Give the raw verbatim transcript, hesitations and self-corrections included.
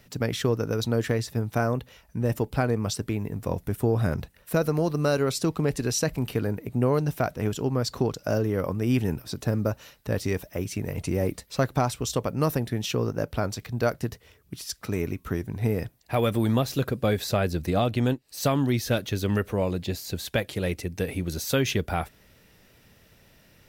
to make sure that there was no trace of him found, and therefore planning must have been involved beforehand. Furthermore, the murderer still committed a second killing, ignoring the fact that he was almost caught earlier on the evening of September thirtieth, eighteen eighty-eight. Psychopaths will stop at nothing to ensure that their plans are conducted, which is clearly proven here. However, we must look at both sides of the argument. Some researchers and ripperologists have speculated that he was a sociopath.